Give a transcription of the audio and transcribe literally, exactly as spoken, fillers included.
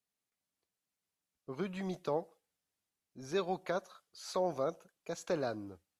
Rue du Mitant, zéro quatre, cent vingt Castellane